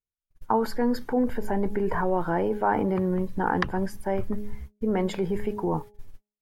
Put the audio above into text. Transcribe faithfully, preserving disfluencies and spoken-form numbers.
Ausgangspunkt für seine Bildhauerei war in den Münchner Anfangszeiten die menschliche Figur.